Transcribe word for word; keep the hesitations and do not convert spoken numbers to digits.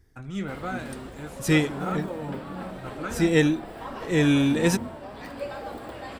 Aní, ¿verdad? El, ¿es sí, la ciudad el, o la playa? Sí, el, el, es